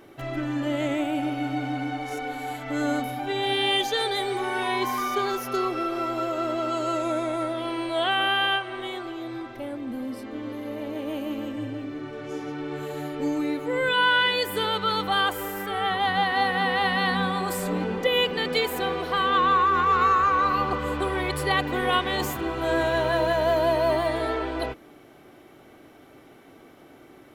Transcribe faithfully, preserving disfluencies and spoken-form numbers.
Promised land.